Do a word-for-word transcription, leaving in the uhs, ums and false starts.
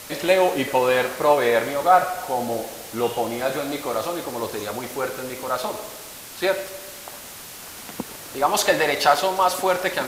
empleo y poder proveer mi hogar como lo ponía yo en mi corazón y como lo tenía muy fuerte en mi corazón, ¿cierto? Digamos que el derechazo más fuerte que a mí